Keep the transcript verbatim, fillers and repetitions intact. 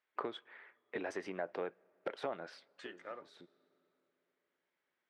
el asesinato de personas. Sí, claro.